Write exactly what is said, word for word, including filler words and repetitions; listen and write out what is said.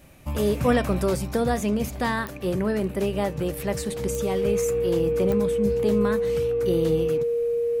Eh, hola con todos y todas. En esta eh, nueva entrega de Flaxo Especiales eh, tenemos un tema eh,